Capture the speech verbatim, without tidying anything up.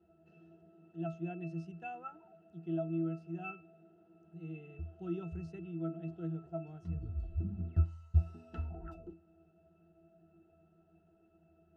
la ciudad necesitaba y que la universidad eh, podía ofrecer, y bueno, esto es lo que estamos haciendo.